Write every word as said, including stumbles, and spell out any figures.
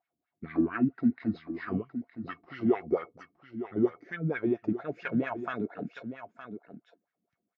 Joël conclusion. Joël conclusion. Plusieurs dates. Plusieurs dates. Confirmées en fin de compte. Confirmées en fin de compte.